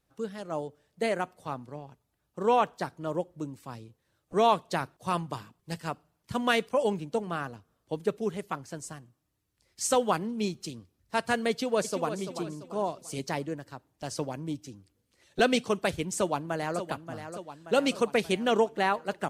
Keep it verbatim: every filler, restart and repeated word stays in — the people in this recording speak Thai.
เพื่อให้เราได้รับความรอดรอดจากนรกบึงไฟรอดจากความบาปนะครับทำไมพระองค์ถึงต้องมาล่ะผมจะพูดให้ฟังสั้นๆสวรรค์มีจริงถ้าท่านไม่เชื่อว่าสวรรค์มีจริงก็เสียใจด้วยนะครับแต่สวรรค์มีจริงแล้วมีคนไปเห็นสวรรค์มาแล้วแล้วกลับมาแล้วมีคนไปเห็นนรกแล้วแล้วกลับ